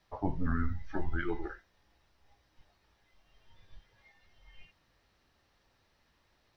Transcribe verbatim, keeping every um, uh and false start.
of the room from the other.